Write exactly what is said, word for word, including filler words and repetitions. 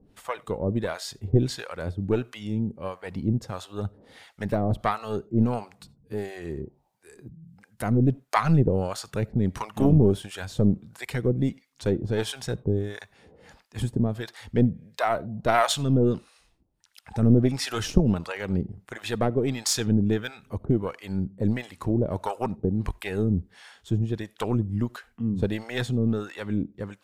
folk går op i deres helse og deres well-being og hvad de indtager osv. Men der er også bare noget enormt, øh, der er noget lidt barnligt over også at drikke den på en god måde, synes jeg, som det kan jeg godt lide. Så, så jeg synes, at øh, jeg synes, det er meget fedt. Men der, der er også noget med, der er noget med, hvilken situation man drikker den i. Fordi hvis jeg bare går ind i en seven eleven og køber en almindelig cola og går rundt med den på gaden, så synes jeg, det er et dårligt look. Mm. Så det er mere sådan noget med, jeg vil, jeg vil